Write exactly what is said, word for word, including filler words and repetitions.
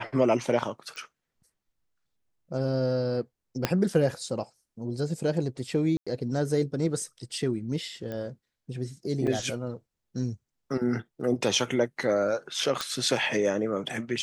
ولا على الفراخ اكتر؟ أه بحب الفراخ الصراحة، وبالذات الفراخ اللي بتتشوي أكنها زي البانيه، بس بتتشوي مش أه مش بتتقلي يعني مش أنا. مم. مم. انت شكلك آه، شخص صحي يعني ما بتحبش